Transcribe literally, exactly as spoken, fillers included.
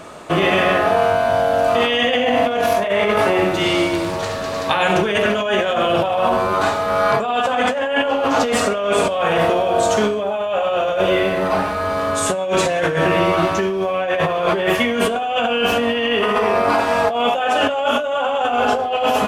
Yeah, in good faith indeed, and with loyal heart, but I dare not disclose my thoughts to her ear. So terribly do I her refusal fear of that love that